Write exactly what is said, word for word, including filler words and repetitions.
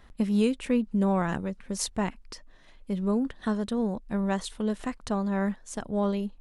If you treat Nora with respect, it won't have at all a restful effect on her, said Wally.